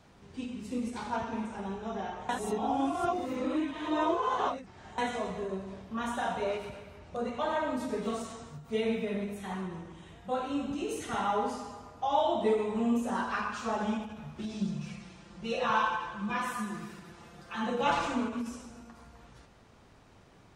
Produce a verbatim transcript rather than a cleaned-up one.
peak between these apartments and another. As of the master bed, but the other rooms were just very, very tiny. But in this house, all the rooms are actually big. They are massive. And the bathrooms